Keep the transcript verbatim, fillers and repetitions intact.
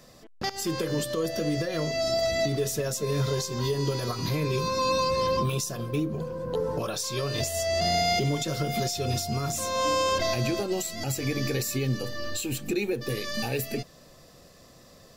Si te gustó este video y deseas seguir recibiendo el Evangelio, misa en vivo, oraciones y muchas reflexiones más, ayúdanos a seguir creciendo. Suscríbete a este canal.